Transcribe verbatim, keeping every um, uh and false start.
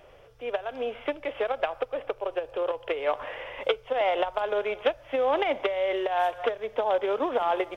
la mission che si era dato questo progetto europeo, e cioè la valorizzazione del territorio rurale di